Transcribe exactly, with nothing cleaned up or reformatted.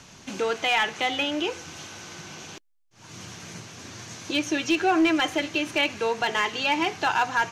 Dough तैयार कर लेंगे। ये सूजी को हमने मसल के इसका एक डो बना लिया है। तो अब हाथ